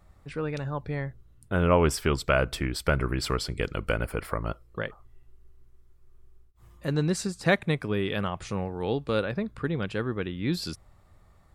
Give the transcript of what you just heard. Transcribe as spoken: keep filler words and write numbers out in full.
is really going to help here. And it always feels bad to spend a resource and get no benefit from it. Right. And then this is technically an optional rule, but I think pretty much everybody uses it.